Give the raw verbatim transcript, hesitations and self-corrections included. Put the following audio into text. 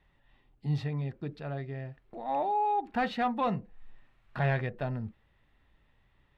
인생의 끝자락에 꼭 다시 한번 가야겠다는